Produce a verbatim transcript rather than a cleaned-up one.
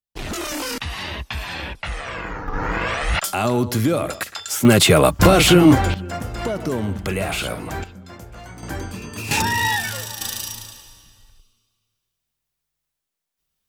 Outwork. Сначала пашем, потом пляшем.